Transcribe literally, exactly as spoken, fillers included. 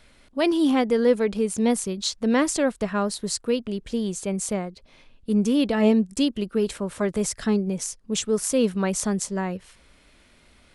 When he had delivered his message, the master of the house was greatly pleased and said, "Indeed, I am deeply grateful for this kindness, which will save my son's life."